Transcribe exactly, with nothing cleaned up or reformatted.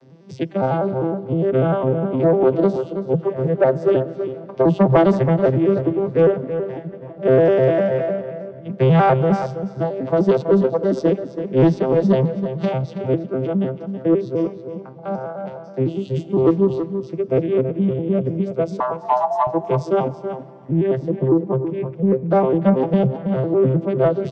Esse caso, irão, e outras oportunidades aí. Então são várias secretarias do governo é, empenhadas em fazer as coisas acontecerem. Esse é um exemplo de planejamento. Tem estudos, secretaria de administração, educação, e esse grupo aqui que dá o encaminhamento. Hoje foi dado